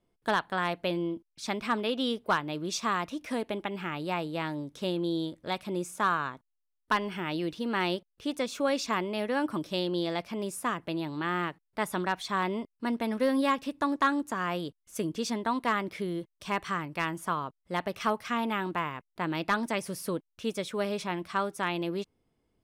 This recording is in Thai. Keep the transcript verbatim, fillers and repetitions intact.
กลับกลายเป็นฉันทำได้ดีกว่าในวิชาที่เคยเป็นปัญหาใหญ่อย่างเคมีและคณิตศาสตร์ปัญหาอยู่ที่ไมค์ที่จะช่วยฉันในเรื่องของเคมีและคณิตศาสตร์เป็นอย่างมากแต่สำหรับฉันมันเป็นเรื่องยากที่ต้องตั้งใจสิ่งที่ฉันต้องการคือแค่ผ่านการสอบและไปเข้าค่ายนางแบบแต่ไมค์ตั้งใจสุดๆที่จะช่วยให้ฉันเข้าใจในวิ